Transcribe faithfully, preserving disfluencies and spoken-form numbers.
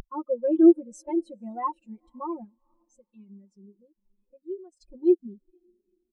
I'll go right over to Spencerville after it tomorrow, said Anne resolutely, and you must come with me.